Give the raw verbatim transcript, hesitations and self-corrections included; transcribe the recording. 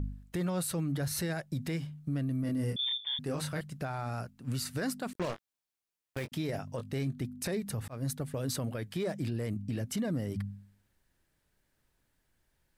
Det er noget, som jeg ser i det, men, men det er også rigtigt, at hvis venstrefløjen regerer, og det er en diktator fra venstrefløjen, som regerer i land i Latinamerika,